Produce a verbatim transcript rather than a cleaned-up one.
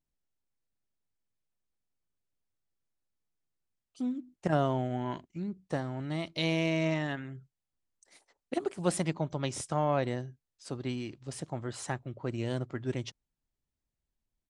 Então, então, né? É... Lembra que você me contou uma história sobre você conversar com um coreano por durante